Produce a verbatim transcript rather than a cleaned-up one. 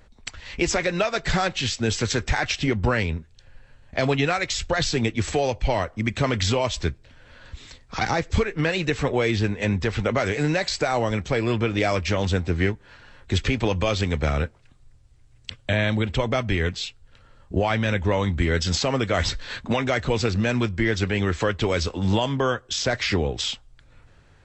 It's like another consciousness that's attached to your brain. And when you're not expressing it, you fall apart. You become exhausted. I, I've put it many different ways in, in different... By the way, in the next hour, I'm going to play a little bit of the Alex Jones interview because people are buzzing about it. And we're going to talk about beards, why men are growing beards. And some of the guys... One guy calls us men with beards are being referred to as lumber sexuals.